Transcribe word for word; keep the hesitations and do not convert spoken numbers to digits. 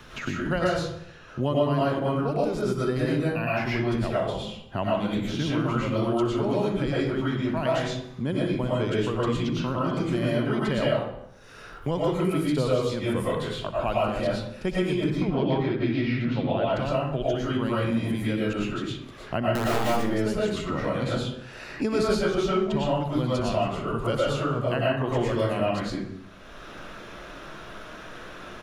Street Press. One might wonder, what does the data actually tell us? How many consumers, in other words, are willing to pay the premium price many plant-based proteins currently command at retail? Welcome to Feedstuffs in Focus, our podcast taking a deeper look at big issues in the livestock, poultry, grain, and feed industries. I'm your host, thanks for joining us. In this episode, we talk with Glenn Sonsor, Professor of Agricultural Economics